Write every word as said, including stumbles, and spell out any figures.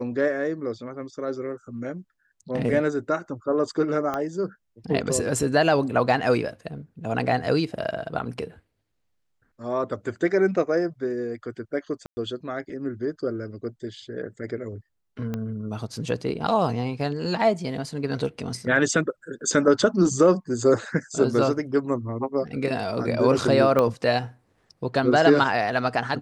قوم جاي قايم لو سمحت يا مستر عايز اروح الحمام، وقوم جاي ايوه نازل تحت مخلص كل اللي انا عايزه ايوه، بس وطالع. بس ده لو لو جعان قوي بقى، فاهم؟ لو انا جعان قوي فبعمل كده. اه طب تفتكر انت طيب آه، كنت بتاخد سندوتشات معاك ايه من البيت ولا ما كنتش آه، فاكر قوي؟ أمم، باخد سندوتشات ايه؟ اه يعني كان العادي، يعني مثلا جبنه تركي مثلا. يعني سند... سندوتشات بالظبط ز- سندوتشات بالظبط. الجبنه المعروفه ج- عندنا في البيت. والخيار وبتاع. وكان بقى بس هي لما لما كان حد